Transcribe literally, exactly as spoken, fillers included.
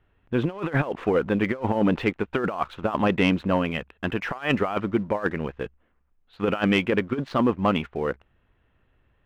There's no other help for it than to go home and take the third ox without my dame's knowing it, and to try and drive a good bargain with it, so that I may get a good sum of money for it.